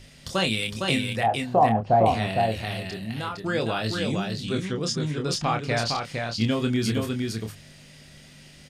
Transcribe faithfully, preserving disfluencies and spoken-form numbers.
Playing, playing in that in song, that which I had, had, had not realized. realize you, you, if you're listening to this podcast, podcast, you know the music. You know the music of.